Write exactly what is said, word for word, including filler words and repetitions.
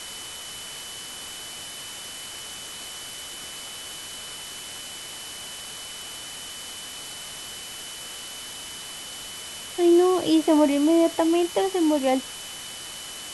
Ay, no, ¿y se murió inmediatamente o se murió al